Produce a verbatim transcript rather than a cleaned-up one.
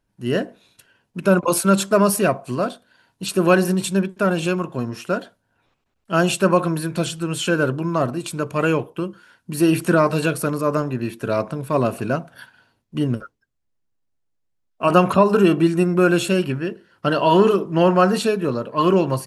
diye. Bir tane basın açıklaması yaptılar. İşte valizin içine bir tane jammer koymuşlar. Ha işte bakın bizim taşıdığımız şeyler bunlardı. İçinde para yoktu. Bize iftira atacaksanız adam gibi iftira atın falan filan. Bilmem. Adam kaldırıyor bildiğin böyle şey gibi. Hani ağır normalde şey diyorlar. Ağır olması